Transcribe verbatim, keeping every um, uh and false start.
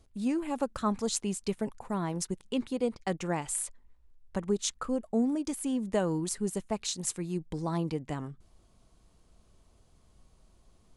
You have accomplished these different crimes with impudent address, but which could only deceive those whose affections for you blinded them.